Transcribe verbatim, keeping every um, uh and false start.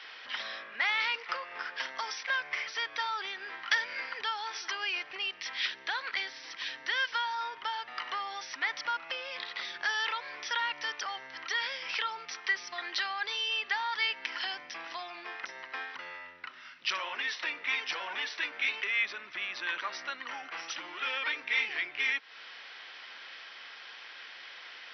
Mijn koek of snak zit al in een doos. Doe je het niet, dan is de vuilbak boos. Met papier rond raakt het op de grond. Het is van Johnny dat ik het vond. Johnny Stinky, Johnny Stinky is een vieze gast en hoe stoere Winky Hinky.